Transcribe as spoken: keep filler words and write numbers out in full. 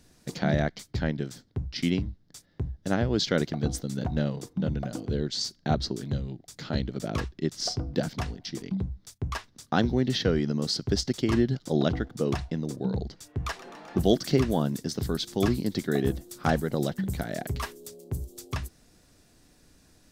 a kayak kind of cheating. And I always try to convince them that no, no, no, no, there's absolutely no kind of about it. It's definitely cheating. I'm going to show you the most sophisticated electric boat in the world. The Volt K one is the first fully integrated hybrid electric kayak.